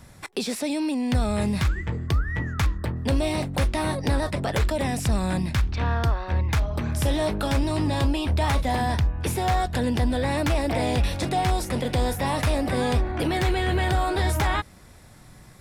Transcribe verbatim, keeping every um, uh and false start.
Y yo soy un minón. No me cuesta nada tapar el corazón. Solo con una mirada y se va calentando el ambiente. Yo te busco entre toda esta gente. Dime, dime, dime dónde estás.